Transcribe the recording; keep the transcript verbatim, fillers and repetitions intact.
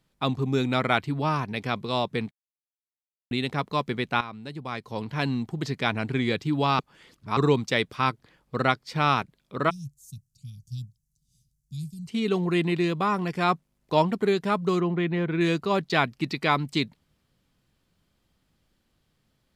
อำเภอเมืองนราธิวาสนะครับก็เป็นนี้นะครับก็เป็นไปตามนโยบายของท่านผู้บัญชาการทหารเรือที่ว่ารวมใจพักรักชาติรักศรัทธาครับไปกันที่โรงเรียนในเรือบ้างนะครับกองทัพเรือครับโดยโรงเรียนในเรือก็จัดกิจกรรมจิต